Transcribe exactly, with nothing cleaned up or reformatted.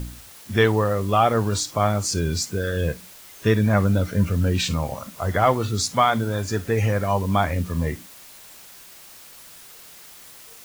there were a lot of responses that they didn't have enough information on. Like, I was responding as if they had all of my information.